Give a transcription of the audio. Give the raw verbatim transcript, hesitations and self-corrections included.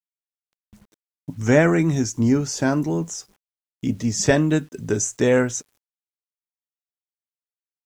Wearing his new sandals, he descended the stairs.